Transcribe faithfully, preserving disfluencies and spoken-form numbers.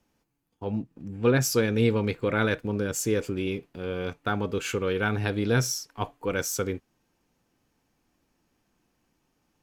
ha lesz olyan év, amikor rá lehet mondani a Seattle-i uh, támadósor, hogy run heavy lesz, akkor ez szerint